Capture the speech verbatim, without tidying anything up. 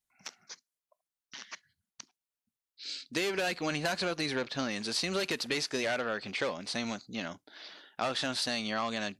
David Icke, when he talks about these reptilians, it seems like it's basically out of our control. And same with, you know, Alex Jones saying you're all going to